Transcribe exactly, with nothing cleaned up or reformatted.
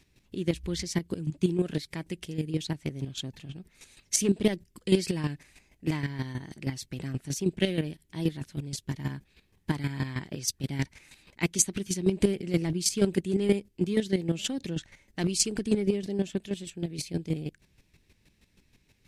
y después ese continuo rescate que Dios hace de nosotros, ¿no? Siempre es la, la, la esperanza, siempre hay razones para, para esperar. Aquí está precisamente la visión que tiene Dios de nosotros. La visión que tiene Dios de nosotros es una visión de,